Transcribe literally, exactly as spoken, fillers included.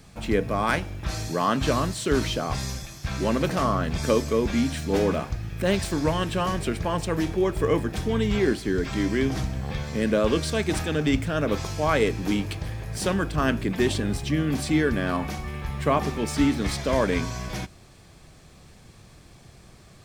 To you by Ron John's Surf Shop, one of a kind, Cocoa Beach, Florida. Thanks for Ron John's, our sponsor report for over twenty years here at Guru. And uh, looks like it's going to be kind of a quiet week. Summertime conditions, June's here now, tropical season starting.